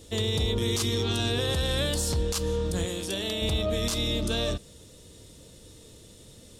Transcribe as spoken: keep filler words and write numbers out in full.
May be blessed. May they be blessed.